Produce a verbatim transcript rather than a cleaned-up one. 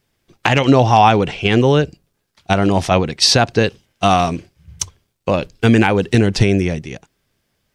I don't know how I would handle it. I don't know if I would accept it. Um, but, I mean, I would entertain the idea.